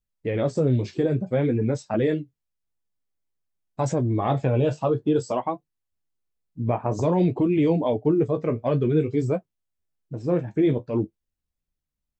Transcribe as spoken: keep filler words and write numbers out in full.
يعني اصلا المشكله انت فاهم ان الناس حاليا حسب ما عارف، انا ليا اصحابي كتير الصراحه بحذرهم كل يوم او كل فتره من حوار الدومين الرخيص ده، بس هم مش عارفين يبطلوه.